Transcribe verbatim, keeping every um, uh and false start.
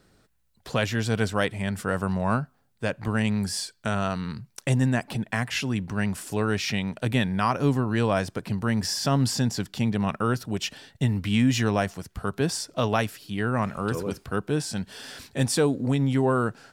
pleasures at his right hand forevermore, that brings, um, and then that can actually bring flourishing, again, not over-realized, but can bring some sense of kingdom on earth, which imbues your life with purpose, a life here on earth totally. with purpose. And and so when you're